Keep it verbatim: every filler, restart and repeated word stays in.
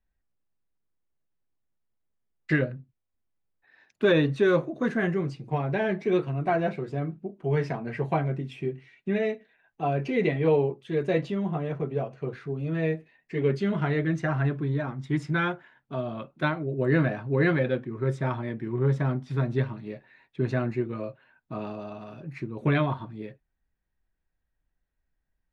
是。对，就会出现这种情况，但是这个可能大家首先不不会想的是换个地区，因为呃这一点又这个在金融行业会比较特殊，因为这个金融行业跟其他行业不一样。其实其他呃，当然我我认为啊，我认为的，比如说其他行业，比如说像计算机行业，就像这个呃这个互联网行业。